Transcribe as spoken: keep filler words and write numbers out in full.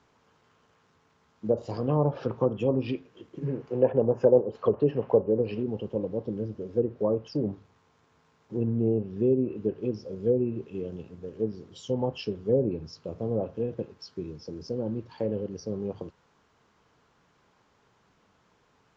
بس هنعرف في الكارديولوجي ان احنا مثلا auscultation of cardiology ليه متطلبات الناس بتبقى very quiet room، وان very there is a very يعني there is so much variance بتعتمد على clinical experience. اللي سمع مية حالة غير اللي سمع مية وخمسين.